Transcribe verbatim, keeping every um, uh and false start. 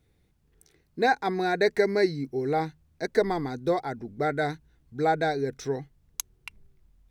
Ne ame aɖeke meyi o la, ekema madɔ aɖugba ɖa, bla ɖa ɣetrɔ.